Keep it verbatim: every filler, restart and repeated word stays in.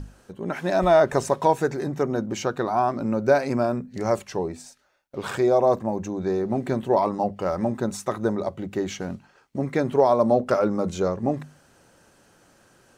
ونحن أنا كثقافة الإنترنت بشكل عام إنه دائما you have choice، الخيارات موجودة. ممكن تروح على الموقع، ممكن تستخدم الابليكيشن، ممكن تروح على موقع المتجر، ممكن